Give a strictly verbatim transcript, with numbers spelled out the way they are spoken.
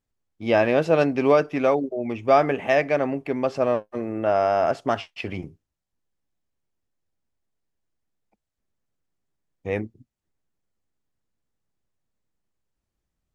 يعني مثلا دلوقتي لو مش بعمل حاجة انا ممكن مثلا آه، اسمع شيرين. فاهم.